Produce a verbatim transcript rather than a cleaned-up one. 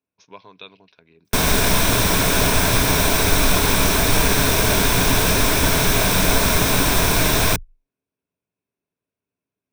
machen und dann runtergehen.